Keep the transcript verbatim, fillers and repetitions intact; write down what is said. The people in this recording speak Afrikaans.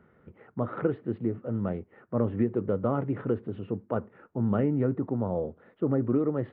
Maar Christus leef in my, maar ons weet ook dat daardie Christus is op pad om my en jou te kom haal. So my broer en my